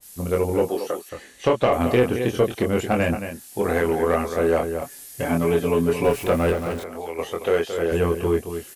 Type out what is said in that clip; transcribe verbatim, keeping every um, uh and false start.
kaksikymmentäluvun lopussa. Sotahan tietysti sotki myös hänen urheiluuransa ja, ja, ja hän oli ollut myös lottana ja kansanhuollossa töissä ja joutui